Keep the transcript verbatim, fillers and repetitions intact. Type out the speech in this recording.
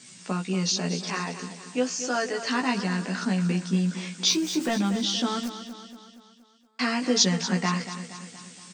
باقی اشاره کردیم. یا ساده تر اگر بخوایم بگیم چیزی به نام شانس کرد ژن‌ها دخیل.